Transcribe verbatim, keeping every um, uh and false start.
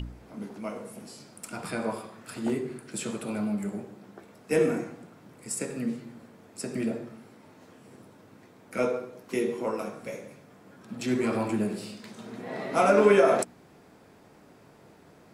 Après avoir prié, je suis retourné à mon bureau. Et cette nuit, cette nuit-là, Dieu lui a rendu la vie. Alléluia!